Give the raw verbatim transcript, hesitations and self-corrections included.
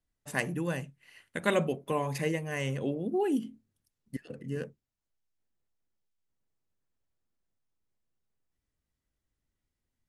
ใส่ด้วยแล้วก็ระบบกรองใช้ยังไงโอ้ยเยอะเยอะ